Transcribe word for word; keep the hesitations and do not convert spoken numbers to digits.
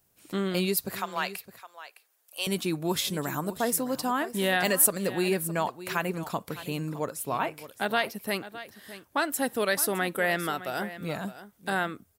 mm. and you just become mm. like just become like energy whooshing energy around the place all the time. Yeah. And it's something that yeah, we have not, we can't even comprehend what it's like. I'd like to think, I'd like to think once I thought I saw my grandmother, yeah. um,